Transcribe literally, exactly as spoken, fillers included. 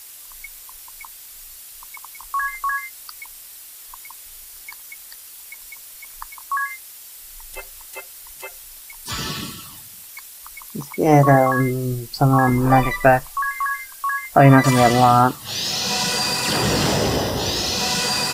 Yeah, um, some of my magic back. Probably not gonna be a lot.